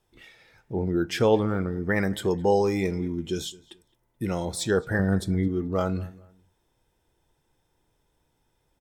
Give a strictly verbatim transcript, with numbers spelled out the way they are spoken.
when we were children and we ran into a bully and we would just, you know, see our parents and we would run